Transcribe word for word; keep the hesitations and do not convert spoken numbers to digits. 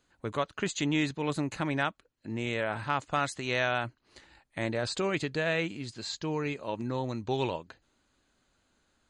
We've got Christian News Bulletin coming up near half past the hour, and our story today is the story of Norman Borlaug.